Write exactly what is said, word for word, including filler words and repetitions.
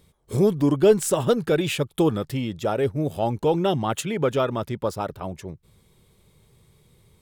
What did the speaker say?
હું દુર્ગંધ સહન કરી શકતો નથી જ્યારે હું હોંગકોંગના માછલી બજારમાંથી પસાર થાઉં છું.